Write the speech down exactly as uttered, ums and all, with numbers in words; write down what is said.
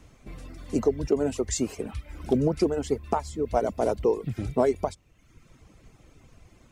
y con mucho menos oxígeno, con mucho menos espacio para, para todo. Uh-huh. No hay espacio.